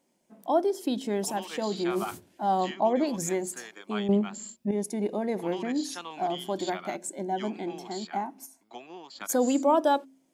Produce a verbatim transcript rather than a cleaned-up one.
All these features I've showed you um, already exist in Visual Studio earlier versions uh, for DirectX eleven and ten apps. So we brought up